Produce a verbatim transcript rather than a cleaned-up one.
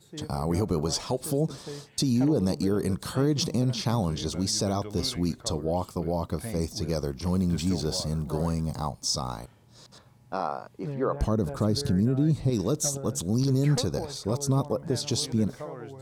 Uh, we hope it was helpful to you and that you're encouraged and challenged as we set out this week to walk the walk of faith together, joining Jesus in going outside. Uh, if you're a part of Christ's community, hey, let's let's lean into this. Let's not let this just be an